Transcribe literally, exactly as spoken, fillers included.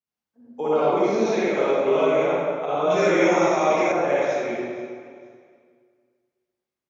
On avui se cerca la colònia, a la majoria de les fàbriques tèxtils.